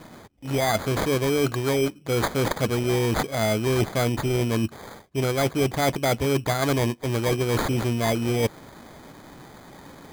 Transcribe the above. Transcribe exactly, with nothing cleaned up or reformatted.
Yeah, for sure. They were great those first couple of years. Uh, really fun team, and you know, like we had talked about, they were dominant in the regular season that year.